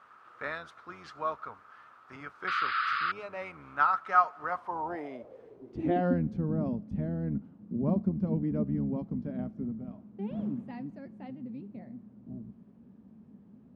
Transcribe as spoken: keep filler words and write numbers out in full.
Fans, please welcome the official T N A knockout referee, Taryn Terrell. Taryn, welcome to O V W and welcome to After the Bell. Thanks. I'm so excited to be here.